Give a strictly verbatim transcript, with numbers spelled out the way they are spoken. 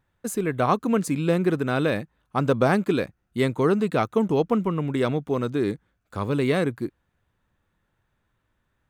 சில டாக்குமெண்ட்ஸ் இல்லங்கறதுனால அந்த பேங்க்ல என் குழந்தைக்கு அக்கவுண்ட் ஓபன் பண்ண முடியாம போனது கவலையா இருக்கு.